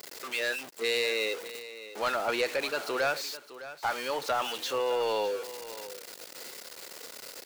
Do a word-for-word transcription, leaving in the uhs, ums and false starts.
también, eh, bueno, había caricaturas, a mí me gustaba mucho